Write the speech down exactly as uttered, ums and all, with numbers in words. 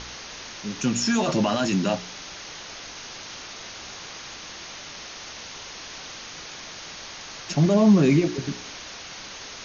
좀 수요가 더 많아진다. 정답 한번 얘기해 보세요.